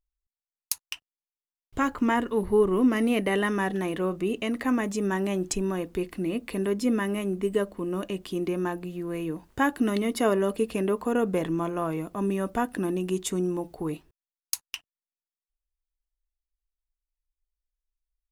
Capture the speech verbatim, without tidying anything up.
Pak mar Uhuru manie dala mar Nairobi en kama ji mang'eny timoe piknik kendo ji mang'eny dhiga kuno e kinde mag yueyo. Pak no nyocha oloki kendo koro ber moloyo, omiyo pak no nigi chuny mokwe.